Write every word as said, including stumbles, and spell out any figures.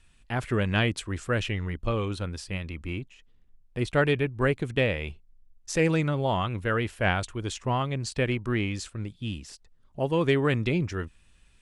After a night's refreshing repose on the sandy beach, they started at break of day, sailing along very fast with a strong and steady breeze from the east, although they were in danger of